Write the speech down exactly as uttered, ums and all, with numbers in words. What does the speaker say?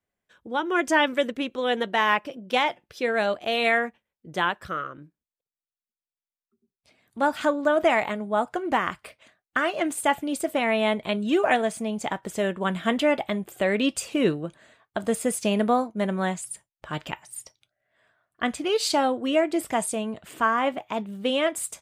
One more time for the people in the back, get puro air dot com. Well, hello there and welcome back. I am Stephanie Seferian and you are listening to episode one hundred thirty-two of the Sustainable Minimalists podcast. On today's show, we are discussing five advanced